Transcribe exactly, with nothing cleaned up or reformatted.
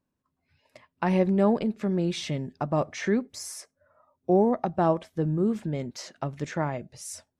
I have no information about troops or about the movement of the tribes.